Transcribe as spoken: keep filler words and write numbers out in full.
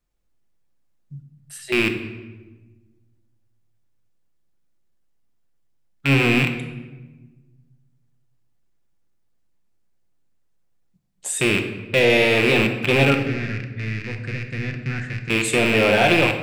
Sí. Mm, sí. Eh, bien, primero, eh, eh, ¿vos querés tener una restricción de horario?